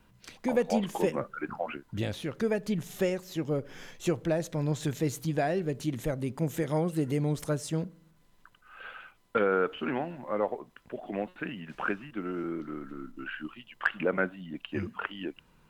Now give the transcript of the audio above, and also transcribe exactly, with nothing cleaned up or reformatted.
Que va-t-il faire à l'étranger. Bien sûr. Que va-t-il faire sur, euh, sur place pendant ce festival? Va-t-il faire des conférences, des démonstrations? euh, Absolument. Alors, pour commencer, il préside le, le, le, le jury du prix Lamazie, qui est mmh. le prix